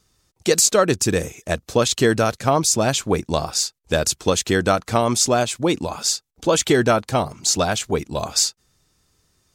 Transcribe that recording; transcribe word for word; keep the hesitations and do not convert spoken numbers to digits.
Get started today at plushcare.com slash weight loss. That's plushcare.com slash weight loss. plushcare.com slash weight loss.